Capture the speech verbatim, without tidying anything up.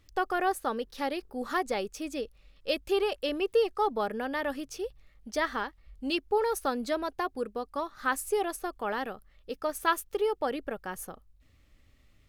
ପୁସ୍ତକର ସମୀକ୍ଷାରେ କୁହାଯାଇଛି ଯେ ଏଥିରେ ଏମିତି ଏକ ବର୍ଣ୍ଣନା ରହିଛି ଯାହା ନିପୁଣ ସଂଯମତାପୂର୍ବକ ହାସ୍ୟରସ କଳାର ଏକ ଶାସ୍ତ୍ରୀୟ ପରିପ୍ରକାଶ ।